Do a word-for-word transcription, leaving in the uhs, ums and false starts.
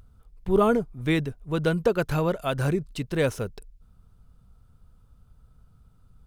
पुराण, वेद व दंतकथावर आधारित चित्रे असत.